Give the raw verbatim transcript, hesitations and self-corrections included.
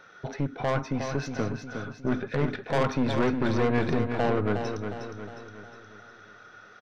multi-party system with eight parties represented in Parliament.